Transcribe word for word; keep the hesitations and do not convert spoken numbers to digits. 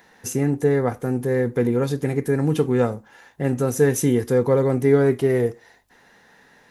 siente bastante peligroso y tienes que tener mucho cuidado. Entonces, sí, estoy de acuerdo contigo de que